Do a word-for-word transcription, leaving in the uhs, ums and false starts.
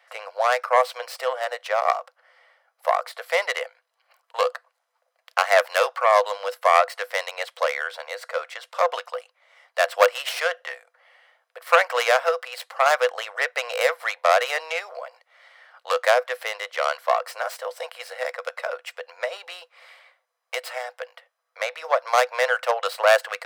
asking why Crossman still had a job. Fox defended him. Look, I have no problem with Fox defending his players and his coaches publicly. That's what he should do. But frankly, I hope he's privately ripping everybody a new one. Look, I've defended John Fox, and I still think he's a heck of a coach, but maybe it's happened. Maybe what Mike Minter told us last week